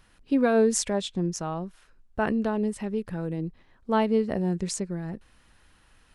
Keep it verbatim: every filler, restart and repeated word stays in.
He rose, stretched himself, buttoned on his heavy coat, and lighted another cigarette.